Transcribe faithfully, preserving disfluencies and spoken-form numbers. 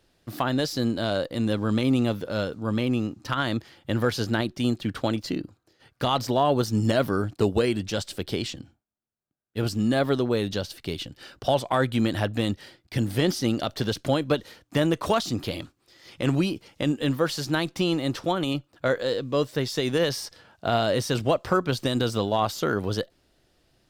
find this in uh, in the remaining of uh, remaining time in verses nineteen through twenty-two. God's law was never the way to justification. It was never the way to justification. Paul's argument had been convincing up to this point, but then the question came. And we, in, in verses nineteen and twenty, or uh, both they say this, uh, it says, what purpose then does the law serve? Was it